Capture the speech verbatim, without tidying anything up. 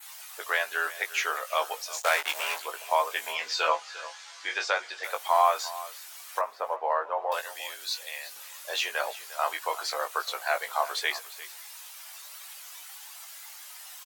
the grander picture of what society means, what equality means. So we've decided to take a pause from some of our normal interviews, and as you know, uh, we focus our efforts on having conversations.